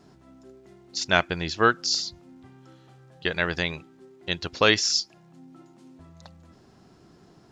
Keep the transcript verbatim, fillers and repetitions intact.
snapping these verts, getting everything into place.